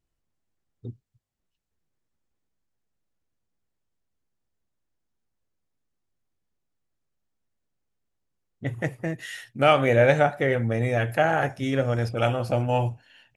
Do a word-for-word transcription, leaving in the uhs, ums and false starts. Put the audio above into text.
No, mira, eres más que bienvenida acá. Aquí los venezolanos somos